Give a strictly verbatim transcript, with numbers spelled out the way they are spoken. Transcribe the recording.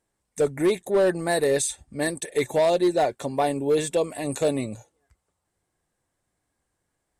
The Greek word "metis" meant a quality that combined wisdom and cunning.